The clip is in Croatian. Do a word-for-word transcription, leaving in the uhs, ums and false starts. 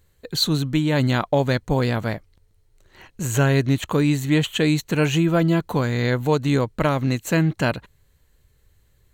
suzbijanja ove pojave. Zajedničko izvješće istraživanja koje je vodio Pravni centar